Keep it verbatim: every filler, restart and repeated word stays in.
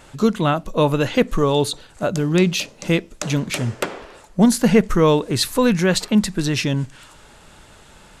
Good lap over the hip rolls at the ridge hip junction. Once the hip roll is fully dressed into position,